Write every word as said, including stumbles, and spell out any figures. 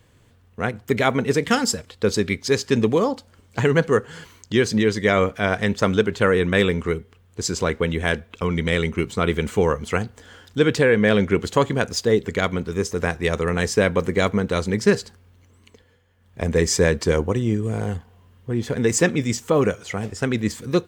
right? The government is a concept. Does it exist in the world? I remember years and years ago uh, in some libertarian mailing group, this is like when you had only mailing groups, not even forums, right? Libertarian mailing group was talking about the state, the government, the this, the that, the other, and I said, but the government doesn't exist. And they said, uh, what are you, uh, what are you talking? And they sent me these photos, right? They sent me these, look,